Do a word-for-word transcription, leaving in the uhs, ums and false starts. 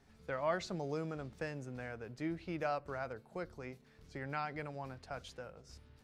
There are some aluminum fins in there that do heat up rather quickly, so you're not going to want to touch those.